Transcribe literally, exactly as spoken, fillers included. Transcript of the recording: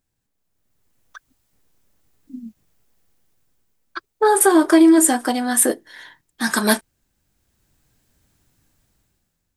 そうそう、わかります、わかります。なんかま、